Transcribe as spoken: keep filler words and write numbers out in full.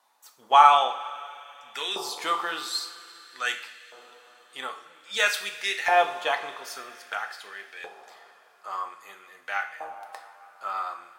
while those Jokers, like, you know, yes, we did have Jack Nicholson's backstory a bit um, in, in Batman. Um,